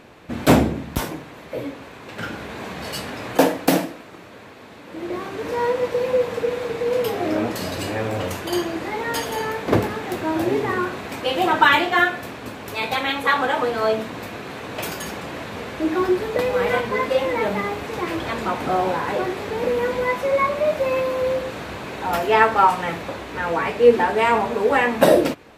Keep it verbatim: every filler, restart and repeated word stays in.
Kìa cái học bài đi con. Nhà Trâm ăn xong rồi đó mọi người. Ngoại đang rửa chén giùm. Anh bọc đồ lại. Rồi rau còn nè. Mà ngoại kêu sợ rau không đủ ăn.